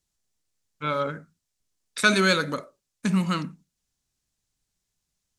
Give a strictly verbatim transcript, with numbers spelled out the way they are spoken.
آه، خلي بالك بقى. المهم،